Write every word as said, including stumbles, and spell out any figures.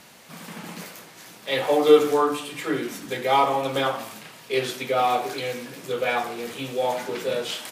and hold those words to truth. The God on the mountain is the God in the valley, and He walks with us